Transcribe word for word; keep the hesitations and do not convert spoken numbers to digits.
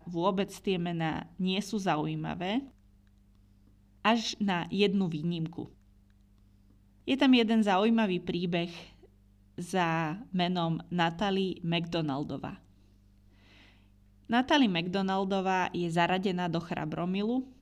vôbec tie mená nie sú zaujímavé, až na jednu výnimku. Je tam jeden zaujímavý príbeh za menom Natalie McDonaldová. Natalie McDonaldová je zaradená do Chrabromilu